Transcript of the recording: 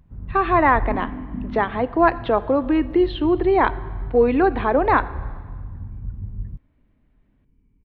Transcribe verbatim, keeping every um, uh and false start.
ᱦᱟᱦᱟᱲᱟ ᱟᱠᱟᱱᱟ ᱡᱟᱦᱟᱸᱭ ᱠᱚᱣᱟᱜ ᱪᱚᱠᱨᱚᱵᱨᱤᱫᱽᱫᱷᱤ ᱥᱩᱫ ᱨᱮᱭᱟᱜ ᱯᱳᱭᱞᱳ ᱫᱷᱟᱨᱚᱱᱟ